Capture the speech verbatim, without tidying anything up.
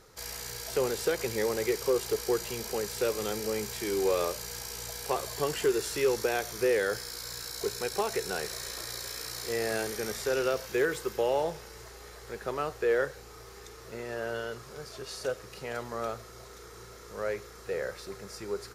So in a second here, when I get close to fourteen point seven, I'm going to uh, puncture the seal back there with my pocket knife. And I'm going to set it up. There's the ball. I'm going to come out there. And let's just set the camera right there so you can see what's